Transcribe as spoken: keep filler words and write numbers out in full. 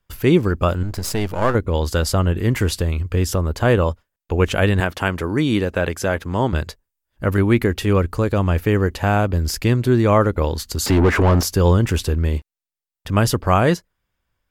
favorite button to save articles that sounded interesting based on the title, but which I didn't have time to read at that exact moment. Every week or two, I'd click on my favorite tab and skim through the articles to see which ones still interested me. To my surprise,